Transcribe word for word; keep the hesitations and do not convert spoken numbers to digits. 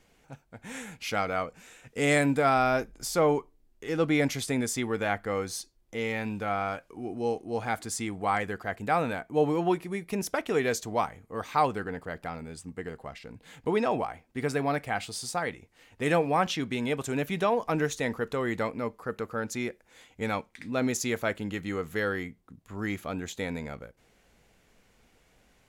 Shout out. And uh, so it'll be interesting to see where that goes. And uh, we'll we'll have to see why they're cracking down on that. Well, we, we can speculate as to why or how they're going to crack down on this is the bigger question. But we know why, because they want a cashless society. They don't want you being able to. And if you don't understand crypto or you don't know cryptocurrency, you know, let me see if I can give you a very brief understanding of it.